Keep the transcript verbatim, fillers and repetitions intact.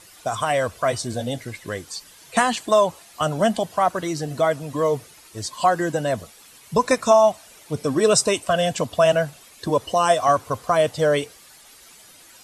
the higher prices and interest rates. Cash flow on rental properties in Garden Grove is harder than ever. Book a call with the Real Estate Financial Planner to apply our proprietary